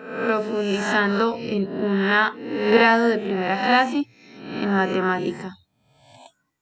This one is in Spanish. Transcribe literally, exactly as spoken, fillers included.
profundizando en un grado de primera clase en matemática.